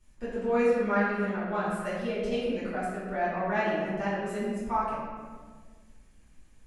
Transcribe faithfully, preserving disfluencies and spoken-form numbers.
But the boys reminded him at once that he had taken the crust of bread already, and that it was in his pocket.